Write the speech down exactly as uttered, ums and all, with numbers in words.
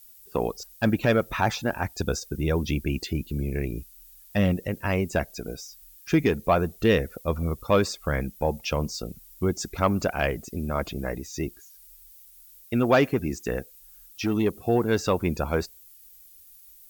thoughts and became a passionate activist for the L G B T community and an AIDS activist, triggered by the death of her close friend Bob Johnson, who had succumbed to AIDS in nineteen eighty-six. In the wake of his death, Julia poured herself into hosting